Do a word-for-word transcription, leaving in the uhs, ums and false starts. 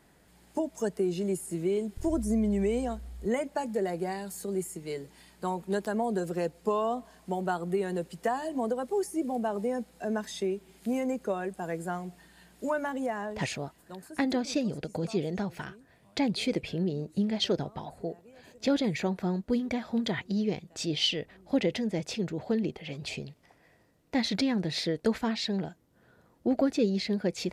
pour protéger les civils, pour diminuer l'impact de la guerre sur les civils. Donc, notamment, on ne devrait pas bombarder un hôpital, mais on ne devrait pas aussi bombarder un, un marché, ni une école, par exemple, ou un mariage. 他说，按照现有的国际人道法，战区的平民应该受到保护，交战双方不应该轰炸医院、集市或者正在庆祝婚礼的人群。但是这样的事都发生了，无国界医生和其